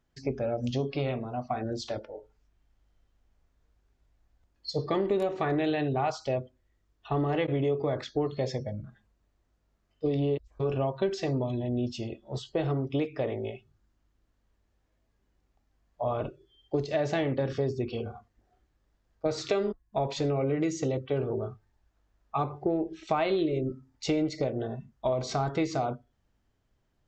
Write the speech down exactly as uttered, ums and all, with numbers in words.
की तरफ, जो कि है हमारा फाइनल स्टेप होगा। सो come to the final and last step, हमारे वीडियो को एक्सपोर्ट कैसे करना है। तो ये जो रॉकेट सिंबल है नीचे, उस पर हम क्लिक करेंगे और कुछ ऐसा इंटरफेस दिखेगा। कस्टम ऑप्शन ऑलरेडी सिलेक्टेड होगा, आपको फाइल नेम चेंज करना है और साथ ही साथ